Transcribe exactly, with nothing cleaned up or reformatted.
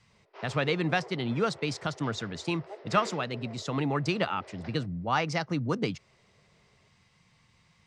That's why they've invested in a U S-based customer service team. It's also why they give you so many more data options, because why exactly would they?